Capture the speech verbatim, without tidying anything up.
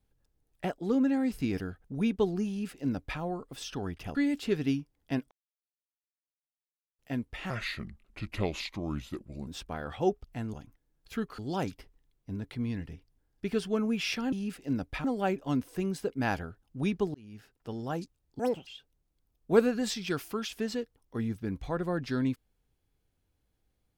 At Luminary Theater, we believe in the power of storytelling, creativity, and and passion to tell stories that will inspire hope and light through light in the community. Because when we shine in the power of light on things that matter, we believe the light lives. Whether this is your first visit or you've been part of our journey,